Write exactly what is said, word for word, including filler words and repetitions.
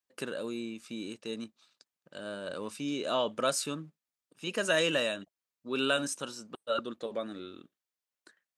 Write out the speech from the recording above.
فاكر قوي في ايه تاني. آه وفي اه براسيون، في كذا عيلة يعني. واللانسترز بقى دول طبعا